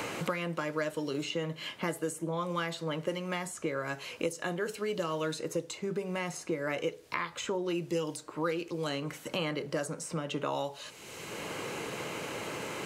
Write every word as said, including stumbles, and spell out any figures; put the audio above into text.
brand by Revolution has this long lash lengthening mascara. It's under three dollars. It's a tubing mascara. It actually builds great length and it doesn't smudge at all.